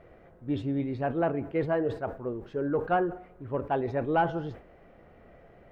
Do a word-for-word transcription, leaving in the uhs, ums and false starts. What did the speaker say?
visibilizar la riqueza de nuestra producción local y fortalecer lazos